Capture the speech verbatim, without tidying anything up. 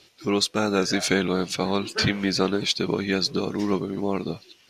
درست بعد از این فعل و انفعال تیم میزان اشتباهی از دارو را به بیمار داد.